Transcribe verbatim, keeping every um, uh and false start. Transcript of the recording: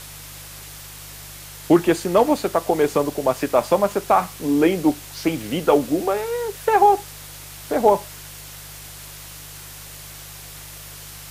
Porque senão você está começando com uma citação, mas você está lendo sem vida alguma, é ferrou. Ferrou.